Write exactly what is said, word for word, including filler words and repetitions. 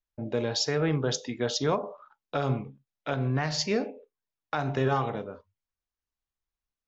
de la seva investigació amb amnèsia anterògrada.